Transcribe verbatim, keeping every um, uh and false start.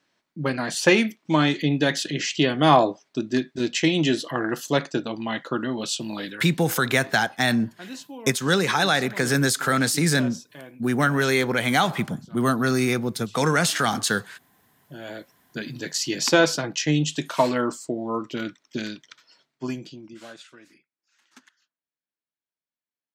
when I saved my index H T M L, the, the, the changes are reflected on my Cordova simulator. People forget that. And, and it's really highlighted because in this Corona season, we weren't really able to hang out with people. We weren't really able to go to restaurants or... Uh, the index C S S and change the color for the, the blinking device ready.